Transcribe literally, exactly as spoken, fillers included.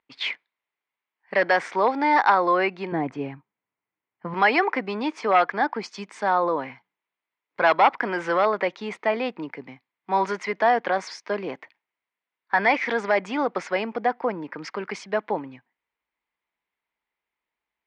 Родословная алоэ Геннадия. В моем кабинете у окна кустится алоэ. Прабабка называла такие столетниками, мол, зацветают раз в сто лет. Она их разводила по своим подоконникам, сколько себя помню.